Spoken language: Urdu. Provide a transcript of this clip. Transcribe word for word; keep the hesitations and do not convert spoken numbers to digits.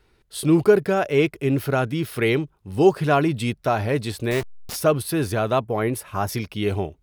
سنوکر کا ایک انفرادی فریم وہ کھلاڑی جیتتا ہے جس نے سب سے زیادہ پوائنٹس حاصل کیے ہوں۔